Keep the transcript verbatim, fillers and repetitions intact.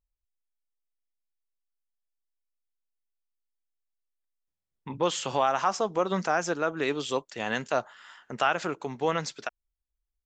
بص، هو على حسب برضو انت عايز اللاب لايه بالظبط. يعني انت انت عارف الكومبوننتس